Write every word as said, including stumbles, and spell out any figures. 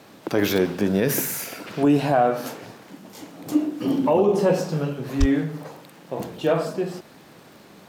Takže dnes we have Old Testament view of justice